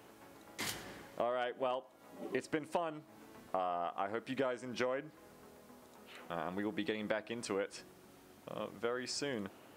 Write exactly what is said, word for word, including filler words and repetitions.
All right, well, it's been fun. Uh, I hope you guys enjoyed. Uh, and we will be getting back into it uh, very soon.